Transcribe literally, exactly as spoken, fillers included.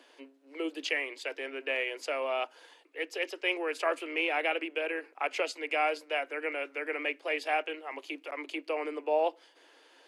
move the chains at the end of the day. And so uh, it's it's a thing where it starts with me. I got to be better. I trust in the guys that they're gonna they're gonna make plays happen. I'm gonna keep I'm gonna keep throwing in the ball.